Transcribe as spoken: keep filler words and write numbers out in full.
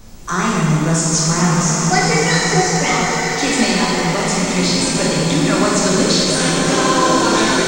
I am Brussels sprouts. What's a Brussels sprout? Kids may not know what's nutritious, but they do know what's delicious.